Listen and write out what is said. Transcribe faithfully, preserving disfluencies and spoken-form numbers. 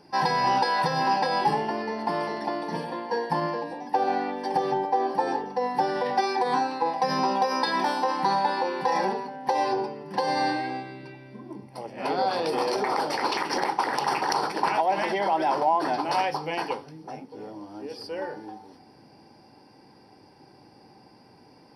I wanted to hear it on that walnut. Nice banjo. Thank you. Yes, sir.